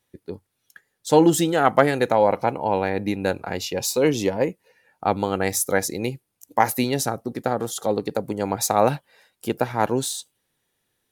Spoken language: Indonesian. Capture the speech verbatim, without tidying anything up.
gitu. Solusinya apa yang ditawarkan oleh Dean dan Ayesha Sergey uh, mengenai stres ini? Pastinya satu, kita harus, kalau kita punya masalah, kita harus